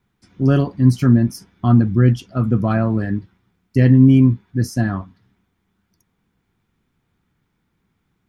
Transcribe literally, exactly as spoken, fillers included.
Little instruments on the bridge of the violin, deadening the sound.